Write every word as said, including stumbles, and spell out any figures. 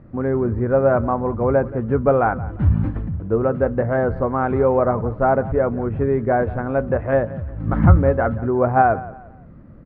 munay wasiirada maamul goboleedka Jubbaland dawladda dhexe ee Soomaaliya oo waraha ku saartay amuushadii gaashaan la dhexe Maxamed Cabdul Wahaab